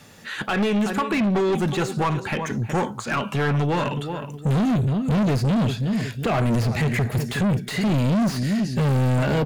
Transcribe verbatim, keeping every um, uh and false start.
I mean, there's I probably mean, more than just one Patrick Brooks out there in the world. No, no, no there's not. I mean, there's a Patrick with two T's, uh,